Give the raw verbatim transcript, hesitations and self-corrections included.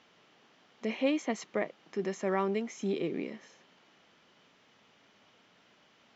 the haze has spread to the surrounding sea areas